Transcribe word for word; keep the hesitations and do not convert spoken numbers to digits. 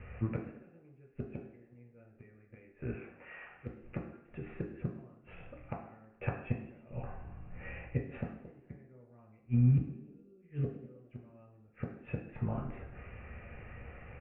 But this isn't just the Tigers news on a daily basis. The first to six months are touch and go. If something's going to go wrong, it usually goes wrong in the first six months.